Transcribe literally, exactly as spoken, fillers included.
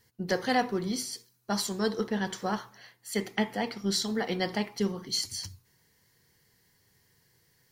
D'après la police, par son mode opératoire, cette attaque ressemble à une attaque terroriste.